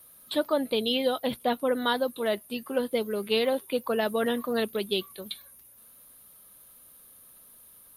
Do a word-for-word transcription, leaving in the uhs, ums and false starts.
Dicho contenido está formado por artículos de blogueros que colaboran con el proyecto.